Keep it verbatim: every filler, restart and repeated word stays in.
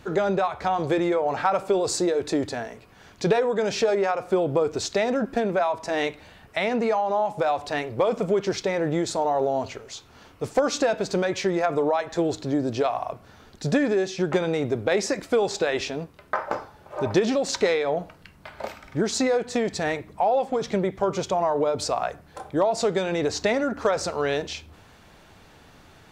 gun dot com video on how to fill a C O two tank. Today we're going to show you how to fill both the standard pin valve tank and the on-off valve tank, both of which are standard use on our launchers. The first step is to make sure you have the right tools to do the job. To do this, you're going to need the basic fill station, the digital scale, your C O two tank, all of which can be purchased on our website. You're also going to need a standard crescent wrench,